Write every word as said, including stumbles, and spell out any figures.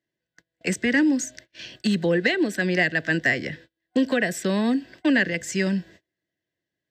Esperamos y volvemos a mirar la pantalla. Un corazón, una reacción.